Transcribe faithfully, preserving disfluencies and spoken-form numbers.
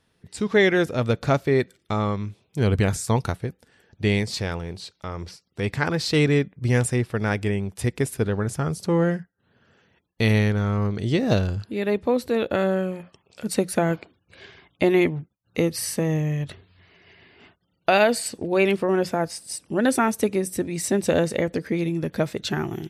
Two creators of the Cuff It, um, you know, the Beyonce song Cuff It dance challenge, um, they kind of shaded Beyonce for not getting tickets to the Renaissance tour. And um, yeah. Yeah, they posted uh, a TikTok and it it said, us waiting for Renaissance Renaissance tickets to be sent to us after creating the Cuff It challenge.